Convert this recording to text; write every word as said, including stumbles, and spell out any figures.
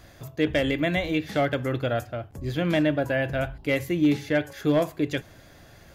हफ्ते पहले मैंने एक शॉर्ट अपलोड करा था जिसमें मैंने बताया था कैसे ये शख्स शो ऑफ के चक्कर